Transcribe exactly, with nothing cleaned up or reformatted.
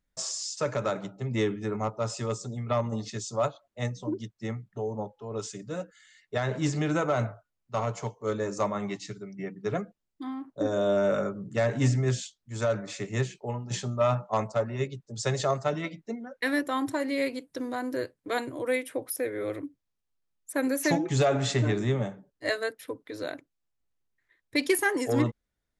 Sivas'a kadar gittim diyebilirim. Hatta Sivas'ın İmranlı ilçesi var. En son gittiğim doğu nokta orasıydı. Yani İzmir'de ben daha çok böyle zaman geçirdim diyebilirim. Ee, yani İzmir güzel bir şehir. Onun dışında Antalya'ya gittim. Sen hiç Antalya'ya gittin mi? Evet, Antalya'ya gittim ben de. Ben orayı çok seviyorum. Sen de seviyor Çok güzel bir şehir musun? değil mi? Evet, çok güzel. Peki sen İzmir'e Onu